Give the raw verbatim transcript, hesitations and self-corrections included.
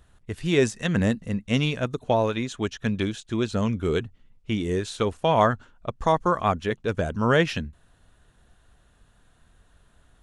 If he is eminent in any of the qualities which conduce to his own good, he is, so far, a proper object of admiration.